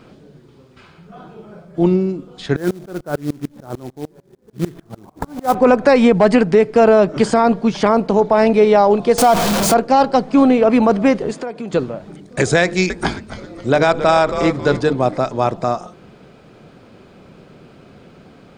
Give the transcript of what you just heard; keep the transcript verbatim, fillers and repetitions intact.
उन षड्यंत्रकारियों की चालों को आपको लगता है ये बजट देखकर किसान कुछ शांत हो पाएंगे या उनके साथ सरकार का क्यों नहीं अभी मतभेद इस तरह क्यों चल रहा है? ऐसा है कि लगातार एक दर्जन वार्ता